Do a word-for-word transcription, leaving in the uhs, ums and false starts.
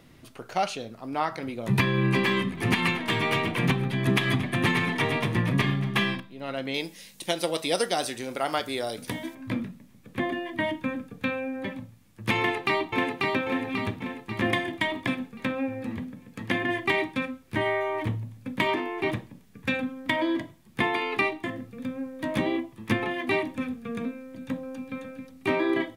percussion, I'm not going to be going, you know what I mean? Depends on what the other guys are doing, but I might be like,